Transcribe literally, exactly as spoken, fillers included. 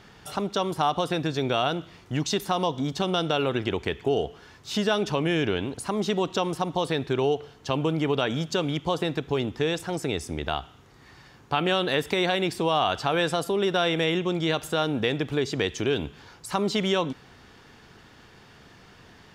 삼 점 사 퍼센트 증가한 육십삼억 이천만 달러를 기록했고 시장 점유율은 삼십오 점 삼 퍼센트로 전분기보다 이 점 이 퍼센트포인트 상승했습니다. 반면 에스케이하이닉스와 자회사 솔리다임의 일 분기 합산 낸드 플래시 매출은 삼십이억